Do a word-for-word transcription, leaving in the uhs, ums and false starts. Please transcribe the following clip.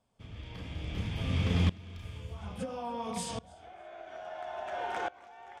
Dogs.